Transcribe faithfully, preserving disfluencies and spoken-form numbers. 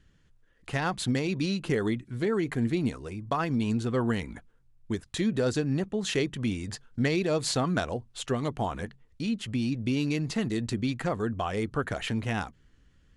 Caps may be carried very conveniently by means of a ring, with two dozen nipple-shaped beads made of some metal strung upon it, each bead being intended to be covered by a percussion cap.